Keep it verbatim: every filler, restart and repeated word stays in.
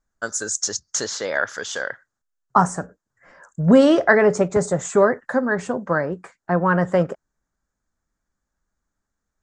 answers to, to share for sure. Awesome. We are going to take just a short commercial break. I want to thank